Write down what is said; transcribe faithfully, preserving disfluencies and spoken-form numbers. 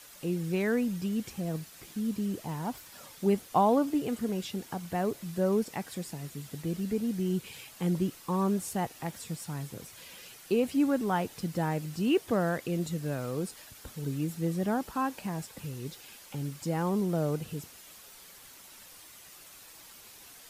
a very detailed P D F with all of the information about those exercises, the Bitty Bitty Bee and the onset exercises. If you would like to dive deeper into those, please visit our podcast page and download his